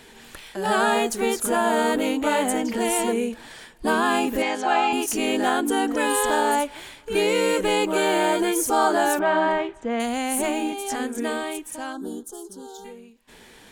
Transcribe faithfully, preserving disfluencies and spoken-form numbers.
Light returning bright and clear. Life is waking underground. You beginnings fall right. Days and nights are meeting to dream.